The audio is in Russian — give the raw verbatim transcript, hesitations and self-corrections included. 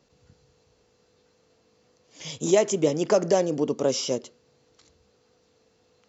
я тебя никогда не буду прощать